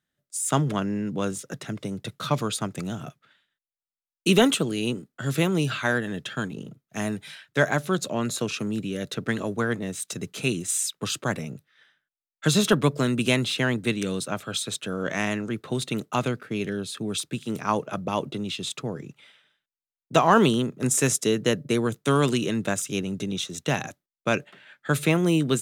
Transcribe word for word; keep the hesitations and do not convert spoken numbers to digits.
Someone was attempting to cover something up. Eventually, her family hired an attorney, and their efforts on social media to bring awareness to the case were spreading. Her sister Brooklyn began sharing videos of her sister and reposting other creators who were speaking out about Denisha's story. The army insisted that they were thoroughly investigating Denisha's death, but her family was